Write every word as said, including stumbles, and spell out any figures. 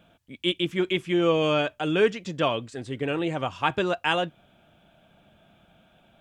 if you if you're allergic to dogs and so you can only have a hyper